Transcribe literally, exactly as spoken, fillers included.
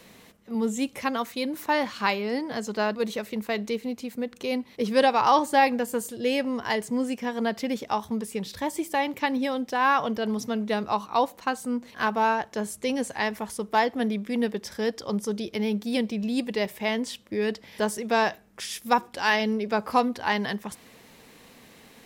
Musik kann auf jeden Fall heilen, also da würde ich auf jeden Fall definitiv mitgehen. Ich würde aber auch sagen, dass das Leben als Musikerin natürlich auch ein bisschen stressig sein kann hier und da und dann muss man wieder auch aufpassen, aber das Ding ist einfach, sobald man die Bühne betritt und so die Energie und die Liebe der Fans spürt, das überschwappt einen, überkommt einen einfach.